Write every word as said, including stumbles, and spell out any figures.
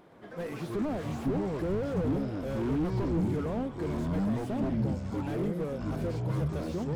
Mais justement, il faut que euh, euh, l'accord non violent, que l'on se mette ensemble, qu'on arrive à faire une concertation.